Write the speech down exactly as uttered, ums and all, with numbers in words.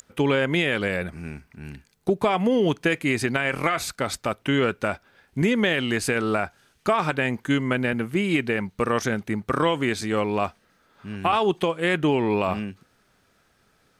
tulee mieleen. Mm, mm. Kuka muu tekisi näin raskasta työtä nimellisellä kaksikymmentäviisi prosentin provisiolla, mm. autoedulla, mm.